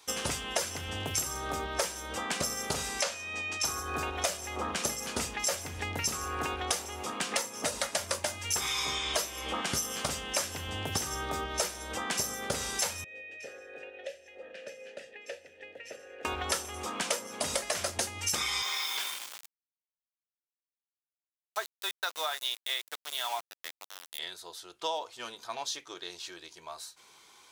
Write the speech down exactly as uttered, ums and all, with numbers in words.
といった具合に、えー、曲に合わせてこのように演奏すると非常に楽しく練習できます。